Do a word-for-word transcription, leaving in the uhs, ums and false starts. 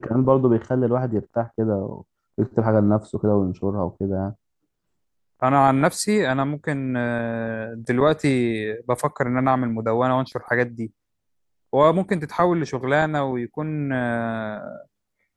كمان برضه بيخلي الواحد يرتاح كده، ويكتب حاجة لنفسه كده وينشرها وكده يعني. انا عن نفسي انا ممكن آه، دلوقتي بفكر ان انا اعمل مدونة وانشر الحاجات دي، وممكن تتحول لشغلانة ويكون آه،